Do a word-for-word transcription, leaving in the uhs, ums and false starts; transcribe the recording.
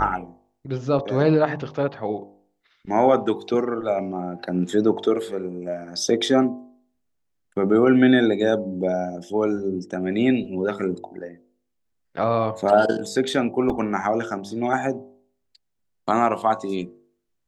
معا. بالظبط، وهي اللي راحت اختارت حقوق. ما هو الدكتور لما كان في دكتور في السكشن فبيقول مين اللي جاب فوق التمانين ودخل الكلية. اه. فالسكشن كله كنا حوالي خمسين واحد، فأنا رفعت ايدي.